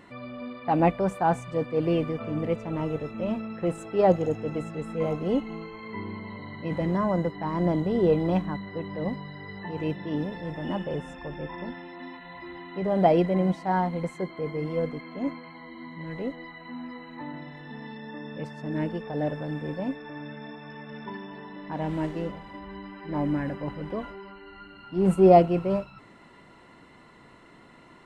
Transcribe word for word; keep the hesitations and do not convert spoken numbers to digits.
Tomato sauce ಜೊತೆಲಿ ಇದು ತಿಂದರೆ ಚೆನ್ನಾಗಿರುತ್ತೆ, ಕ್ರಿಸ್ಪಿಯಾಗಿರುತ್ತೆ ಬಿಸಿ ಬಿಸಿಯಾಗಿ. ಇದನ್ನು ಒಂದು ಪ್ಯಾನಲ್ಲಿ ಎಣ್ಣೆ ಹಾಕಿಬಿಟ್ಟು ಈ ರೀತಿ ಇದನ್ನು ಬೇಯಿಸ್ಕೋಬೇಕು. ಇದೊಂದು ಐದು ನಿಮಿಷ ಹಿಡಿಸುತ್ತೆ ಬೇಯೋದಕ್ಕೆ. ನೋಡಿ ಎಷ್ಟು ಚೆನ್ನಾಗಿ ಕಲರ್ ಬಂದಿದೆ. ಆರಾಮಾಗಿ ನಾವು ಮಾಡಬಹುದು, ಈಸಿಯಾಗಿದೆ.